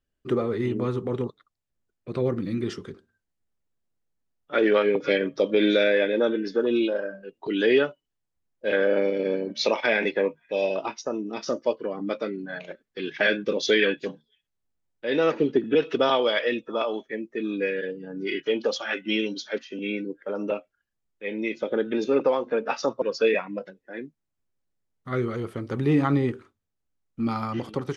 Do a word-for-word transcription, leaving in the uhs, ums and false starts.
كنت بقى ايه مم. برضه بطور من الانجليش وكده. ايوه ايوه فاهم. طب ال- يعني انا بالنسبه لي ال- الكليه آه، بصراحه يعني كانت آه، احسن احسن فتره عامه آه، في الحياه الدراسيه وكده. لان انا كنت كبرت بقى وعقلت بقى وفهمت ال- يعني فهمت اصاحب مين وما اصاحبش مين والكلام ده. فاهمني؟ فكانت بالنسبه لي طبعا كانت احسن فرصيه عامه. فاهم؟ ايوه ايوه فاهم. طب ليه يعني ما ما اخترتش